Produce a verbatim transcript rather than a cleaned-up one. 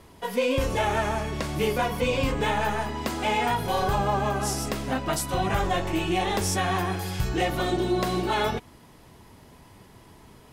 Vida, viva a vida, é a voz da pastoral da criança, levando uma